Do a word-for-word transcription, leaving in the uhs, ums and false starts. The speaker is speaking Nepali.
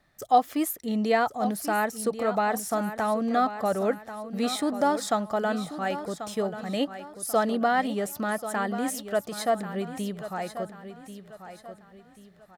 अफिस इन्डियाअनुसार शुक्रबार सन्ताउन्न करोड विशुद्ध सङ्कलन भएको थियो भने शनिबार यसमा चालिस प्रतिशत वृद्धि भएको थियो।